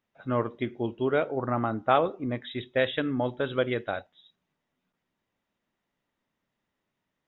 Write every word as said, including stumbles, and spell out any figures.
En horticultura ornamental i n'existeixen moltes varietats.